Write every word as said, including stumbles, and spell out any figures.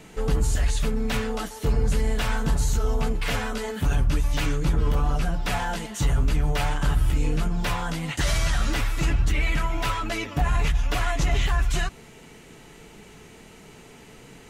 Doing sex from you are things that are not so uncommon. Flirt with you, you're all about it. Tell me why I feel unwanted. Damn, if you didn't want me back, why'd you have to?